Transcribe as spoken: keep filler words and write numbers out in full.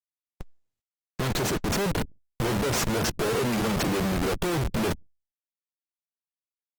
Anche se vorbesc despre emigrantul emigratori,